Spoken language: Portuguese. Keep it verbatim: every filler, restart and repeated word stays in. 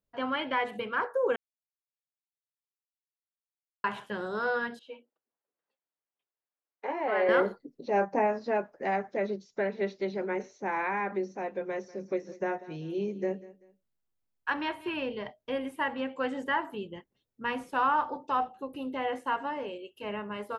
tem uma idade bem madura. Bastante. Não é É, não? já tá, já, é, que a gente espera que já esteja mais sábio, saiba mais coisas da vida. A minha filha, ele sabia coisas da vida, mas só o tópico que interessava a ele, que era mais o